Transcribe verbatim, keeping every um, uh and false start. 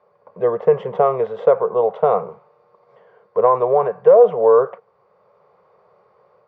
the retention tongue is a separate little tongue. But on the one it does work,